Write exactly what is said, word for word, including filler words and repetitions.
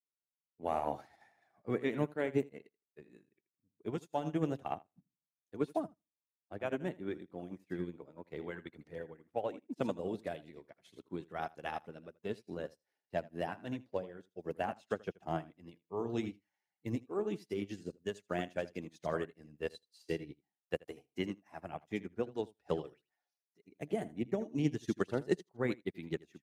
Wow. W you know, Craig, it it it was fun doing the top. It was fun. I gotta admit, you were going through and going, "Okay, where do we compare? Where do we fall?" Even some of those guys, you go, "Gosh, look who was drafted after them." But this list, to have that many players over that stretch of time in the early in the early stages of this franchise getting started in this city, that they didn't have an opportunity to build those pillars. Again, you don't need the superstars. It's great if you can get the